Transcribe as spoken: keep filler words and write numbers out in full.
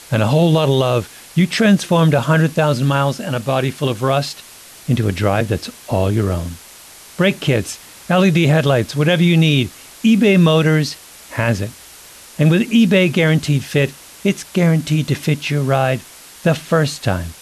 and a whole lot of love, you transformed one hundred thousand miles and a body full of rust into a drive that's all your own. Brake kits, L E D headlights, whatever you need, eBay Motors has it. And with eBay Guaranteed Fit, it's guaranteed to fit your ride the first time.